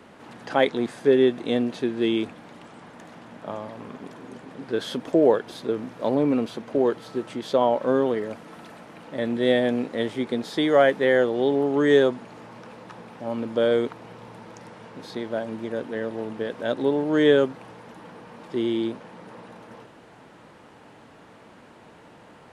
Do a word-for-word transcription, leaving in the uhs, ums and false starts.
tightly fitted into the um, the supports, the aluminum supports that you saw earlier. And then, as you can see right there, the little rib on the boat. Let's see if I can get up there a little bit. That little rib, the